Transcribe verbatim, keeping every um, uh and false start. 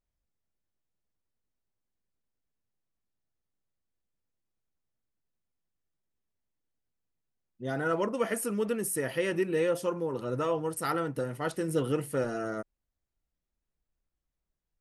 يعني انا برضو بحس المدن السياحيه دي اللي هي شرم والغردقه ومرسى علم، انت ما ينفعش تنزل غير في